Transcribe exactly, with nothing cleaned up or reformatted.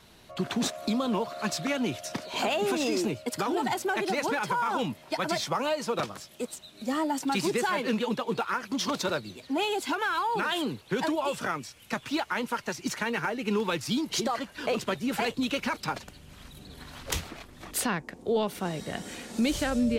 Du tust immer noch, als wäre nichts. Hey, ich versteh's nicht. Jetzt warum? Erst mal wieder Erklär's runter. mir einfach, warum? Ja, Weil sie schwanger ist oder was? Jetzt, ja, lass mal die gut sein. Halt irgendwie unter, unter Artenschutz oder wie? Nee, jetzt hör mal auf. Nein, hör also, du auf, Franz. Kapier einfach, das ist keine Heilige, nur weil sie ein Kind Stopp. kriegt und es bei dir vielleicht Ey. nie geklappt hat. Zack, Ohrfeige. Mich haben die